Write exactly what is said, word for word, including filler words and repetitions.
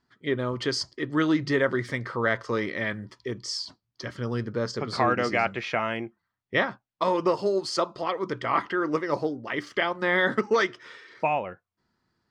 You know, just it really did everything correctly, and it's definitely the best episode. Picardo got to shine. Yeah. Oh, the whole subplot with the doctor living a whole life down there, like baller.